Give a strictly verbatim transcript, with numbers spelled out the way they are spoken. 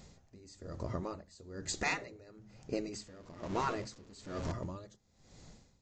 these spherical harmonics. So we're expanding them in these spherical harmonics with the spherical harmonics